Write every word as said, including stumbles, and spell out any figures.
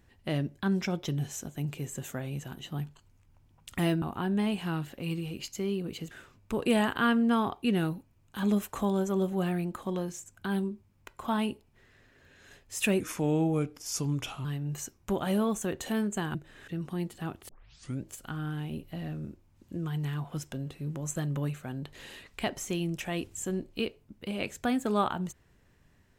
Um, androgynous, I think, is the phrase, actually. Um, I may have A D H D, which is... But yeah, I'm not, you know, I love colours, I love wearing colours. I'm quite straightforward sometimes. But I also, it turns out, been pointed out, I, um, my now husband, who was then boyfriend, kept seeing traits, and it, it explains a lot. I'm